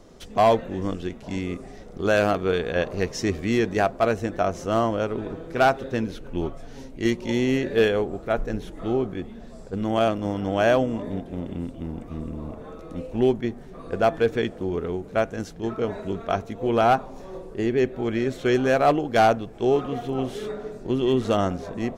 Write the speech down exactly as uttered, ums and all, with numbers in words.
Os palcos, vamos dizer, que leva, é, que servia de apresentação era o Crato Tênis Clube. E que é, o Crato Tênis Clube não é, não, não é um, um, um, um, um clube da prefeitura. O Crato Tênis Clube é um clube particular e, e por isso ele era alugado todos os, os, os anos. E